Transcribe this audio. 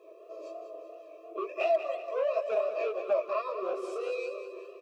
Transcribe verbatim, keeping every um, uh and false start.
With every breath that I will sing.